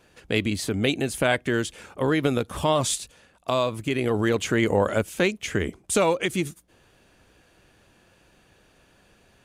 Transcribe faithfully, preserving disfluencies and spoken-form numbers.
maybe some maintenance factors, or even the cost of getting a real tree or a fake tree. So if you've